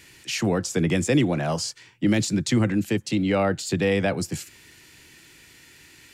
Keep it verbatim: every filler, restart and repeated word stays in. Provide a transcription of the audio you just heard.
Schwartz than against anyone else. You mentioned the two hundred fifteen yards today. That was the